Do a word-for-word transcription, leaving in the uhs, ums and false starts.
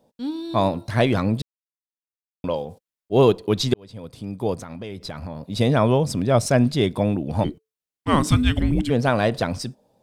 嗯，哦，台语好像楼，我有我记得我以前有听过长辈讲，以前想说什么叫三界公炉，嗯，三界公炉基本上来讲是